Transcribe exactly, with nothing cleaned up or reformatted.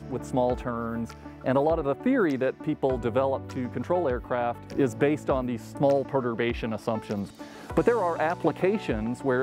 with small turns. And a lot of the theory that people develop to control aircraft is based on these small perturbation assumptions. But there are applications where